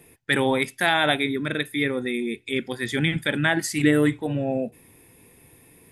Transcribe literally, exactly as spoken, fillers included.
pero esta a la que yo me refiero de eh, Posesión Infernal sí le doy como